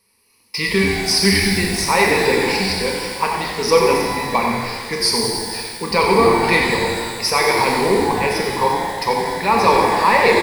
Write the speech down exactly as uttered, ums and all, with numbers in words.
Titel Zwischen den Zeilen der Geschichte hat mich besonders in den Bann gezogen. Und darüber reden wir heute. Ich sage Hallo und herzlich willkommen, Tom Glasauer. Hi!